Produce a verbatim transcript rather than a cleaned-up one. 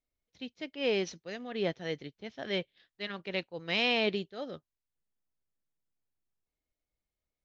Triste que se puede morir hasta de tristeza, de, de no querer comer y todo.